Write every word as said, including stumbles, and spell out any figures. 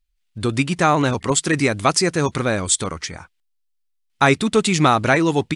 do digitálneho prostredia dvadsiateho prvého storočia. Aj tu totiž má Braillovo